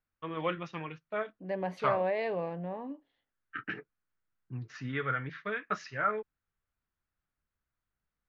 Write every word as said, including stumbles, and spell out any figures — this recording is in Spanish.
no me vuelvas a molestar, Demasiado chao. ego, ¿no? Sí, para mí fue demasiado.